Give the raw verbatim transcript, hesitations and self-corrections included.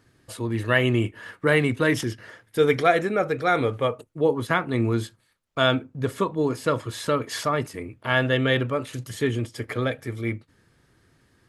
all these rainy, rainy places. So the it didn't have the glamour, but what was happening was um, the football itself was so exciting, and they made a bunch of decisions to collectively